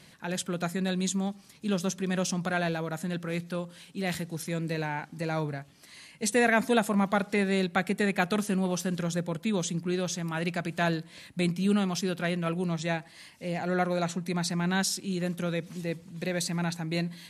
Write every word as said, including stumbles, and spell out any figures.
a la explotación del mismo y los dos primeros son para la elaboración del proyecto y la ejecución de la, de la obra. Este de Arganzuela forma parte del paquete de catorce nuevos centros deportivos, incluidos en Madrid Capital veintiuno. Hemos ido trayendo algunos ya eh, a lo largo de las últimas semanas y dentro de, de breves semanas también